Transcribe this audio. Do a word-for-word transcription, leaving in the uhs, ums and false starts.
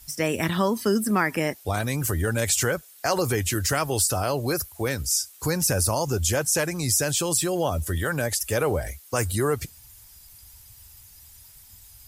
Stay at Whole Foods Market. Planning for your next trip? Elevate your travel style with Quince. Quince has all the jet-setting essentials you'll want for your next getaway, like European.